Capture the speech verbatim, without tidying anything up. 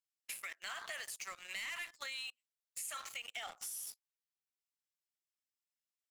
different. Not that it's dramatically something else.